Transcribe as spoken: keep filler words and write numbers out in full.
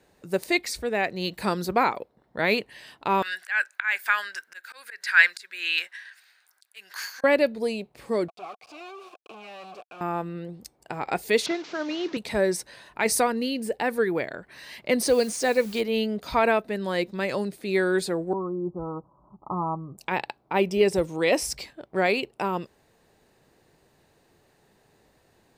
the fix for that need comes about, right? Um, I found the COVID time to be incredibly productive and um, uh, efficient for me because I saw needs everywhere. And so instead of getting caught up in like my own fears or worries or um, I, ideas of risk, right? Um,